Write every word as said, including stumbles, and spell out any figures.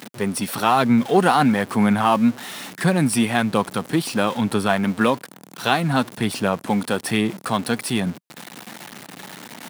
Wenn Sie Fragen oder Anmerkungen haben, können Sie Herrn Doktor Pichler unter seinem Blog reinhard pichler punkt a t kontaktieren.